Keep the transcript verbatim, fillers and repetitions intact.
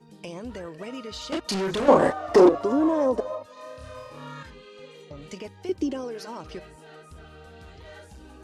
And they're ready to ship to your door. Go to Blue Nile to get fifty dollars off your